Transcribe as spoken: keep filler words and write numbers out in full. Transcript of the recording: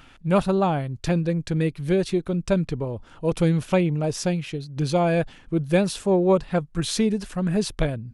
not a line tending to make virtue contemptible or to inflame licentious desire would thenceforward have proceeded from his pen.